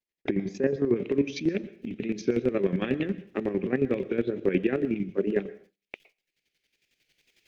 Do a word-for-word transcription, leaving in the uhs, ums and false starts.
Princesa de Prússia i princesa d'Alemanya amb el rang d'altesa reial i imperial.